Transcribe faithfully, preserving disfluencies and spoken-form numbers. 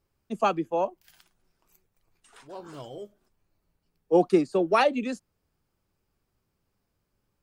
far before? Well, no. Okay, so why did you